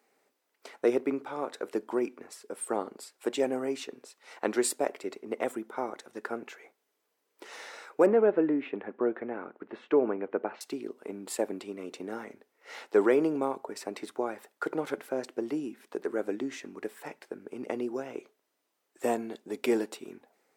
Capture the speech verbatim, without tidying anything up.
They had been part of the greatness of France for generations, and respected in every part of the country. When the Revolution had broken out with the storming of the Bastille in seventeen eighty-nine, the reigning Marquis and his wife could not at first believe that the Revolution would affect them in any way. Then the guillotine,